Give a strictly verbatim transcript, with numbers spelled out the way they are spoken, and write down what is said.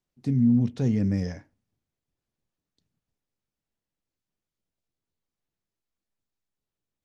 Gittim yumurta yemeye.